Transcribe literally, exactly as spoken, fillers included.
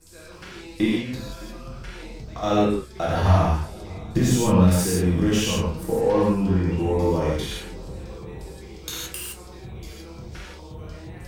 Eid al-Adha. This one is a celebration for all Muslims worldwide.